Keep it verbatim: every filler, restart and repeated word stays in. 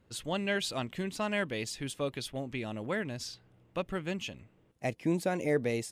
There's one nurse on Kunsan Air Base whose focus won't be on awareness, but prevention. At Kunsan Air Base,